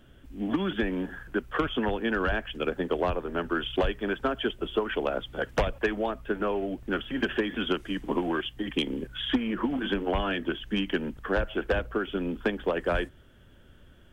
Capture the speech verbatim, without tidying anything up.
losing the personal interaction that I think a lot of the members like, and it's not just the social aspect, but they want to know, you know, see the faces of people who are speaking, see who is in line to speak, and perhaps if that person thinks like I